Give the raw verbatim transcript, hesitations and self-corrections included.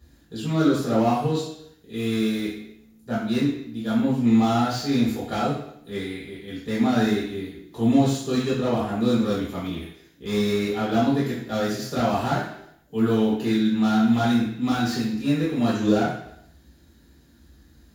Es uno de los trabajos eh, también, digamos, más eh, enfocado, eh, el tema de eh, cómo estoy yo trabajando dentro de mi familia. Eh, hablamos de que a veces trabajar, o lo que mal, mal, mal se entiende como ayudar,